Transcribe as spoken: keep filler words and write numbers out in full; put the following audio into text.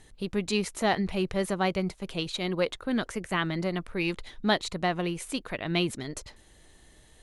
He produced certain papers of identification which Quinnox examined and approved, much to Beverly's secret amazement.